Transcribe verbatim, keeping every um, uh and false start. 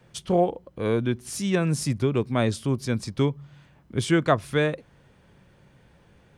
Maestro euh, de Tiancito, donc Maestro Tiancito, monsieur qui a fait